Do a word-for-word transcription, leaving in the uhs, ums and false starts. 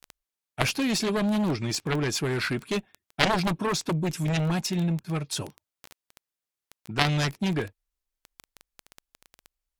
А что, если вам не нужно исправлять свои ошибки, а нужно просто быть внимательным творцом? Данная книга